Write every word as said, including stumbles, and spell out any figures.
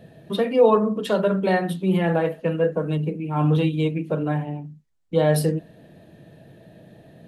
सोचा कि और भी कुछ अदर प्लान्स भी हैं लाइफ के अंदर करने के भी, हाँ मुझे ये भी करना है या ऐसे भी।